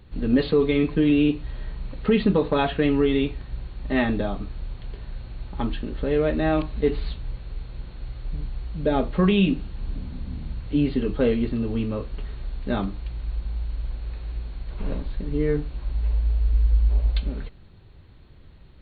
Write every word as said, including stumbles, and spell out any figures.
the Missile Gaming three D. Pretty simple flash game, really, and um, I'm just going to play it right now. It's uh, pretty easy to play using the Wiimote. Um, let's get here. Okay.